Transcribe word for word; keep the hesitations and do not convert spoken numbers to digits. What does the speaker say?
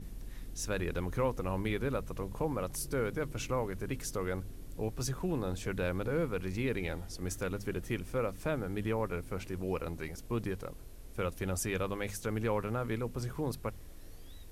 Sverigedemokraterna har meddelat att de kommer att stödja förslaget i riksdagen och oppositionen kör därmed över regeringen som istället ville tillföra fem miljarder först i vårändringsbudgeten. För att finansiera de extra miljarderna vill oppositionspartiet